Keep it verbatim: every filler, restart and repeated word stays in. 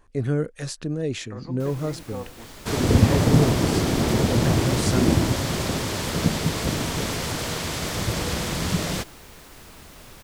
In her estimation, no husband could have behaved worse than her son.